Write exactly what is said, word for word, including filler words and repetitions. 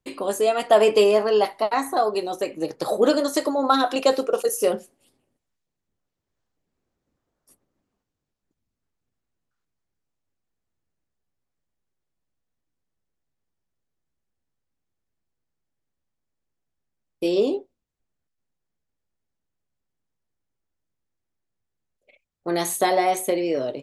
¿Cómo se llama esta B T R en las casas? O que no sé, te juro que no sé cómo más aplica tu profesión. ¿Sí? Una sala de servidores.